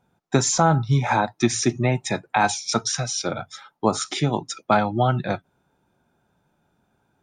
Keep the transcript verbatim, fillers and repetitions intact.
The son he had designated as successor was killed by one of